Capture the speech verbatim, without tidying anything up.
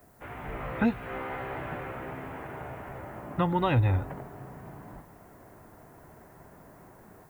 え？なんもないよね。